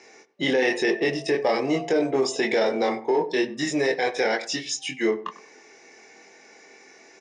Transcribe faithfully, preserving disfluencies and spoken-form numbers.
Il a été édité par Nintendo Sega Namco et Disney Interactive Studios.